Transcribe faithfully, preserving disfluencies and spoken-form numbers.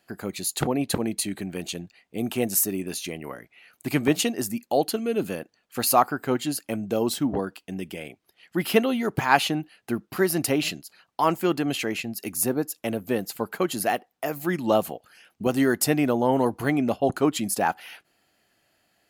Coaches twenty twenty-two convention in Kansas City this January. The convention is the ultimate event for soccer coaches and those who work in the game. Rekindle your passion through presentations, on-field demonstrations, exhibits, and events for coaches at every level. Whether you're attending alone or bringing the whole coaching staff,